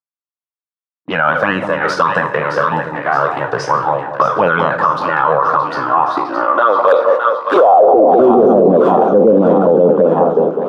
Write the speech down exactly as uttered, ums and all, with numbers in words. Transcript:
You know, if anything, I still think things are moving a guy like him this level. But whether that comes now or comes in the offseason, I don't know. But yeah, I think they're getting like, they're going to have to